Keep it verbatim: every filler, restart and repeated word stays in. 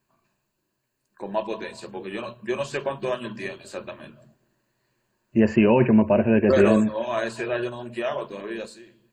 con más potencia, porque yo no, yo no sé cuántos años tiene exactamente. dieciocho me parece de que Pero tiene. no, a esa edad yo no donkeaba todavía así.